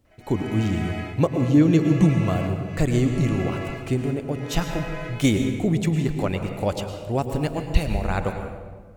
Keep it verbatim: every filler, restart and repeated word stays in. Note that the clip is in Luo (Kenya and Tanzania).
kod oyieyo ma oyieyo ne odum malo karieyo ir rwath kendo ne ochako ger kowicho wiye koni gi kocha. Rwath ne otemo rado